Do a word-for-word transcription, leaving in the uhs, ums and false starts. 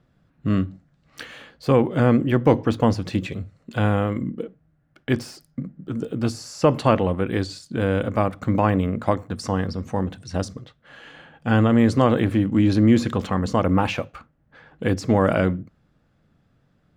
Mm. So, um, your book, Responsive Teaching, um, it's the, the subtitle of it is uh, about combining cognitive science and formative assessment. And I mean, it's not, if you, we use a musical term, it's not a mashup. It's more a